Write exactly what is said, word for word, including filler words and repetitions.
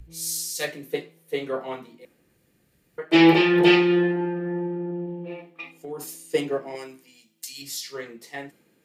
second fi finger on the fourth finger on the D string tenth.